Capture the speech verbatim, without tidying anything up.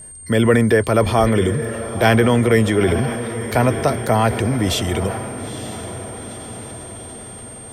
മെൽബണിൻ്റെ പല ഭാഗങ്ങളിലും ഡാൻഡനോങ് റേഞ്ചുകളിലും കനത്ത കാറ്റും വീശിയിരുന്നു.